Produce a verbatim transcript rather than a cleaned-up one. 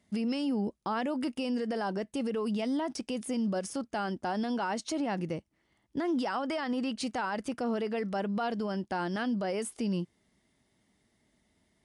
ವಿಮೆಯು ಆರೋಗ್ಯ ಕೇಂದ್ರದಲ್ಲಿ ಅಗತ್ಯವಿರೋ ಎಲ್ಲ ಚಿಕಿತ್ಸೆನ್ ಬರ್ಸುತ್ತಾ ಅಂತ ನಂಗ್ ಆಶ್ಚರ್ಯ ಆಗಿದೆ. ನಂಗ್ ಯಾವ್ದೇ ಅನಿರೀಕ್ಷಿತ ಆರ್ಥಿಕ ಹೊರೆಗಳು ಬರ್ಬಾರ್ದು ಅಂತ ನಾನ್ ಬಯಸ್ತೀನಿ.